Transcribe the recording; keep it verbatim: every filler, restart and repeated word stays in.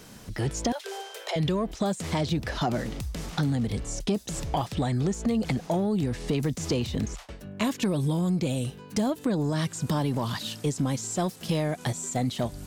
Good stuff? Pandora Plus has you covered. Unlimited skips, offline listening, and all your favorite stations. After a long day, Dove Relax Body Wash is my self-care essential.